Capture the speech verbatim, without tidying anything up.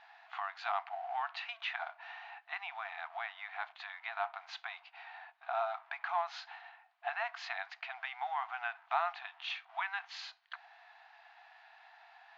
for example, or a teacher, anywhere where you have to get up and speak, uh, because an accent can be more of an advantage when it's